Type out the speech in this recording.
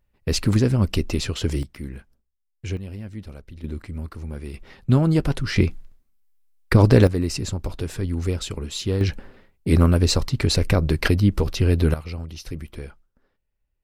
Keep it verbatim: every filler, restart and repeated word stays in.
Est-ce que vous avez enquêté sur ce véhicule ? Je n'ai rien vu dans la pile de documents que vous m'avez... Non, on n'y a pas touché. Cordell avait laissé son portefeuille ouvert sur le siège et n'en avait sorti que sa carte de crédit pour tirer de l'argent au distributeur.